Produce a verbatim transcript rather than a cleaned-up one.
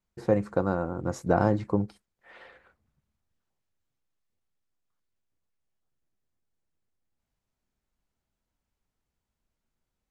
Preferem ficar na, na cidade? Como que...